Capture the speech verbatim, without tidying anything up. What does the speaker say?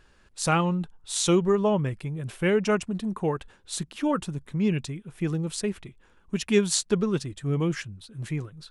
Sound, sober lawmaking and fair judgment in court secure to the community a feeling of safety, which gives stability to emotions and feelings.